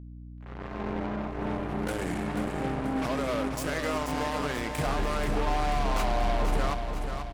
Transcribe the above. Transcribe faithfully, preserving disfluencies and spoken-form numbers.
Hold up, take a homie, count like wow.